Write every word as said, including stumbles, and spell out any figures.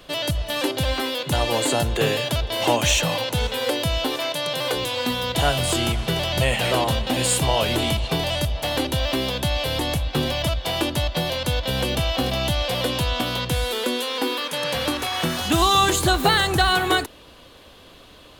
نوازنده پاشا، تنظیم مهران اسماعیلی. دوش تفنگ دار